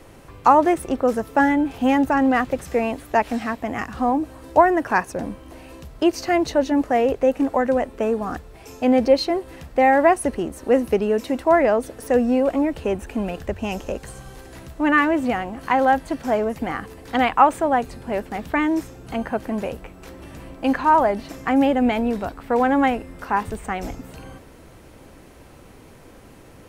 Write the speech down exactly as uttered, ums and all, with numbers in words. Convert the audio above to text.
All this equals a fun, hands-on math experience that can happen at home or in the classroom. Each time children play, they can order what they want. In addition, there are recipes with video tutorials so you and your kids can make the pancakes. When I was young, I loved to play with math, and I also liked to play with my friends and cook and bake. In college, I made a menu book for one of my class assignments.